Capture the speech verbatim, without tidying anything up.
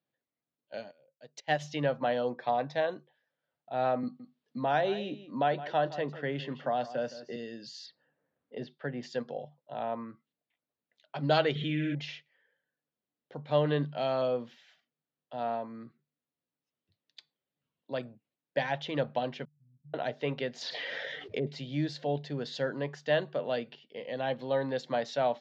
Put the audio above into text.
uh, a testing of my own content. Um, my my content creation process is is pretty simple. Um, I'm not a huge proponent of um, like batching a bunch of. I think it's it's useful to a certain extent, but like, and I've learned this myself.